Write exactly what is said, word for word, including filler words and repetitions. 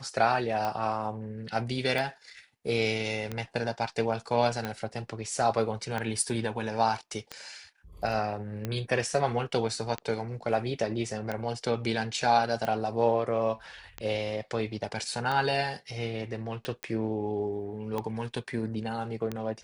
Australia a, a vivere e mettere da parte qualcosa, nel frattempo chissà, poi continuare gli studi da quelle parti. Ehm, mi interessava molto questo fatto che comunque la vita lì sembra molto bilanciata tra lavoro e poi vita personale ed è molto più un luogo molto più dinamico, innovativo.